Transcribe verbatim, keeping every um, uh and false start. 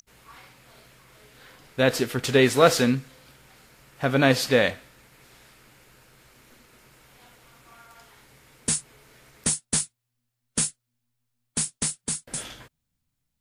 That's it for today's lesson. Have a nice day.